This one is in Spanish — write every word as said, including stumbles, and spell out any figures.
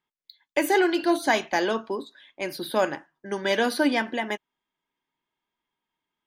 Es el único Scytalopus en su zona, numeroso y ampliamente distribuido.